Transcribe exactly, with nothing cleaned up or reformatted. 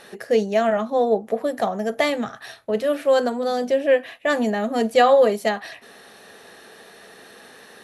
课一样，然后我不会搞那个代码，我就说能不能就是让你男朋友教我一下。